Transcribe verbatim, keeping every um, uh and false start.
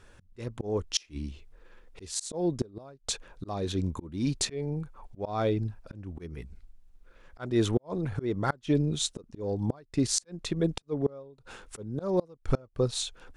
debauchee. His sole delight lies in good eating, wine, and women, and is one who imagines that the Almighty sent him into the world for no other purpose